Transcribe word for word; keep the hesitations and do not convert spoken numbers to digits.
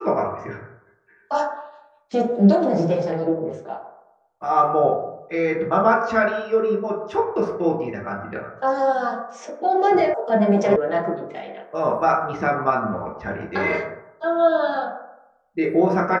とかあるんですよ。あ、じどんな自転車乗るんですか？ああ、もう、えっと、ママチャリよりもちょっとスポーティーな感じで。ああ、そこまでお金めちゃではなくみたいな。うん、まあ、に、さんまんのチャリで、ああ、で、大阪